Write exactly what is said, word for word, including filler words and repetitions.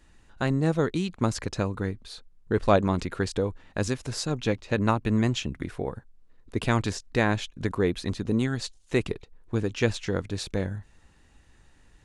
"I never eat muscatel grapes," replied Monte Cristo, as if the subject had not been mentioned before. The Countess dashed the grapes into the nearest thicket with a gesture of despair.